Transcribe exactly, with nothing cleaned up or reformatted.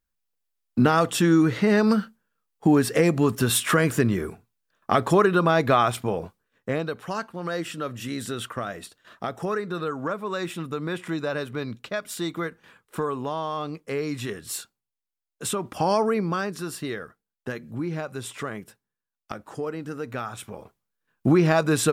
Now to him who is able to strengthen you, according to my gospel and the proclamation of Jesus Christ, according to the revelation of the mystery that has been kept secret for long ages. So Paul reminds us here that we have the strength according to the gospel. We have this